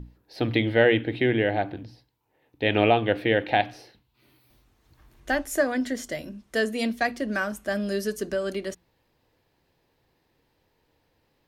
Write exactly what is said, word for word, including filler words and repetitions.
something very peculiar happens. They no longer fear cats. That's so interesting. Does the infected mouse then lose its ability to...